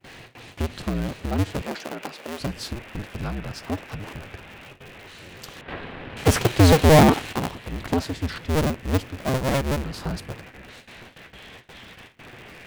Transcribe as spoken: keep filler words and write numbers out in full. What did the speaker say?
wie toll manche Hersteller das umsetzen und wie lange das auch ankommt. Es gibt diese Rohre auch im klassischen Stil, nicht mit Allradio, das heißt mit